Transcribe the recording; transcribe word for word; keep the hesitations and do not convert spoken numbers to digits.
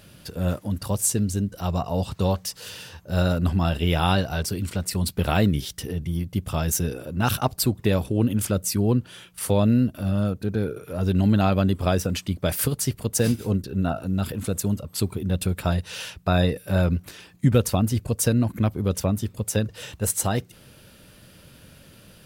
Äh, und trotzdem sind aber auch dort äh, nochmal real, also inflationsbereinigt, äh, die, die Preise. Nach Abzug der hohen Inflation von, äh, also nominal waren die Preisanstieg bei vierzig Prozent und na, nach Inflationsabzug in der Türkei bei ähm, über zwanzig Prozent, noch knapp über zwanzig Prozent. Das zeigt